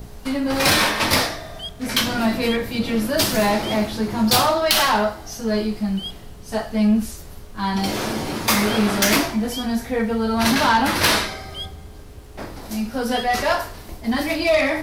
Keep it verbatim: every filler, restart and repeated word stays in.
This is one of my favorite features. This rack actually comes all the way out so that you can set things on it really easily. This one is curved a little on the bottom. And you close that back up. And under here,